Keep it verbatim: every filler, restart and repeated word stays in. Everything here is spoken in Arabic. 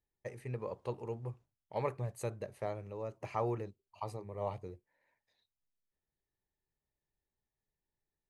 خايفين نبقى ابطال اوروبا. عمرك ما هتصدق فعلا اللي هو التحول اللي حصل مره واحده ده.